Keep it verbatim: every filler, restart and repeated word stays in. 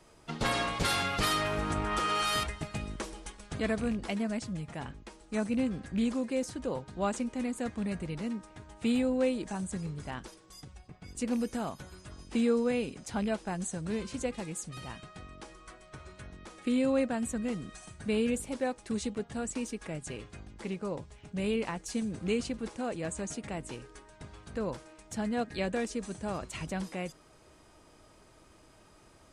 여러분 안녕하십니까? 여기는 미국의 수도 워싱턴에서 보내드리는 브이오에이 방송입니다. 지금부터 브이오에이 저녁 방송을 시작하겠습니다. 브이오에이 방송은 매일 새벽 두 시부터 세 시까지, 그리고 매일 아침 네 시부터 여섯 시까지, 또 저녁 여덟 시부터 자정까지